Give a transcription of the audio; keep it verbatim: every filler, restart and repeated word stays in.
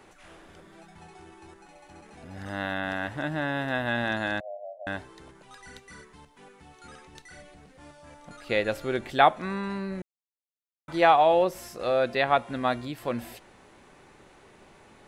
Okay, das würde klappen. Magier aus. Äh, der hat eine Magie von